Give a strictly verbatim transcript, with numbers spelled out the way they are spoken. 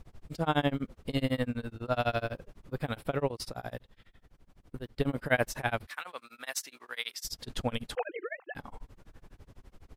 sometime in the the kind of federal side, the Democrats have kind of a messy race to twenty twenty right now.